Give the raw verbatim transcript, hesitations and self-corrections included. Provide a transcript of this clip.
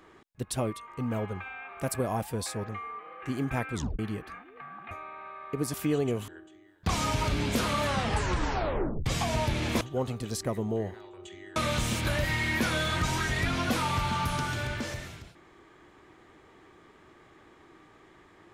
The Tote in Melbourne. That's where I first saw them. The impact was immediate. It was a feeling of wanting to discover more.